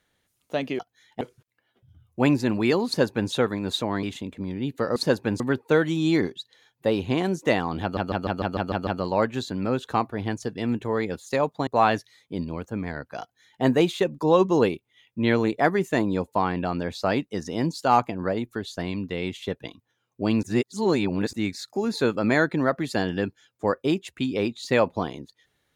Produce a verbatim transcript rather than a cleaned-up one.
Thank you. Wings and Wheels has been serving the Soaring Aviation community for has been over thirty years. They hands down have the, have, the, have, the, have, the, have, the, have, the, have the largest and most comprehensive inventory of sailplane supplies in North America. And they ship globally. Nearly everything you'll find on their site is in stock and ready for same-day shipping. Wings is the exclusive American representative for H P H sailplanes.